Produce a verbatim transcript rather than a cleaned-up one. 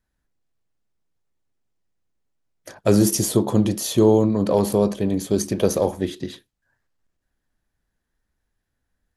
Also ist dir so Kondition und Ausdauertraining, so ist dir das auch wichtig?